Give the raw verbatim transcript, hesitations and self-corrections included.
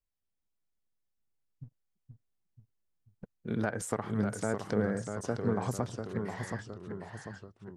لا الصراحة من لا ساعة الصراحة من من ساعة ساعة ما اللي من حصل ساعة من اللي حصل